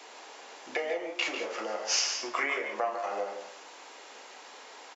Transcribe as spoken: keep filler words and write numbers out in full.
Then let me kill the fella. Grey and brown color.